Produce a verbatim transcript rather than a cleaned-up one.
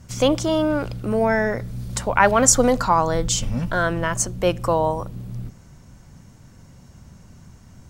Thinking more, to, I want to swim in college. Mm-hmm. um, that's a big goal.